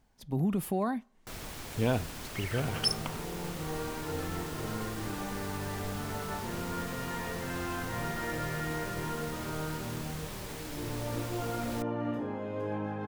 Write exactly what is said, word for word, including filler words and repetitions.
Het behoeden voor? Ja, dat is een goede vraag.